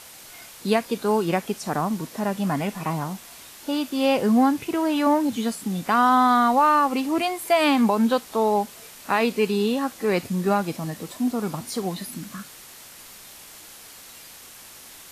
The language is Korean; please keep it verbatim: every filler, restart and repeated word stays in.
이 학기도 일 학기처럼 무탈하기만을 바라요. 헤이디의 응원 필요해용 해주셨습니다. 와, 우리 효린쌤 먼저 또 아이들이 학교에 등교하기 전에 또 청소를 마치고 오셨습니다.